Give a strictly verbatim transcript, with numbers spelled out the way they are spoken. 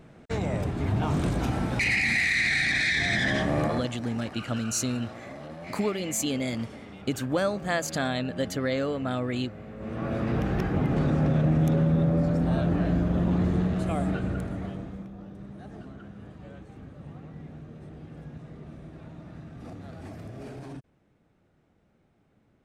Allegedly might be coming soon. Quoting C N N, it's well past time that Te Reo Maori... Sorry.